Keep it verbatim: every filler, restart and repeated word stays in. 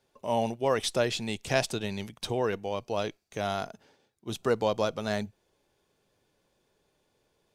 on Warwick Station near Casterton in Victoria by a bloke, uh, was bred by a bloke by the name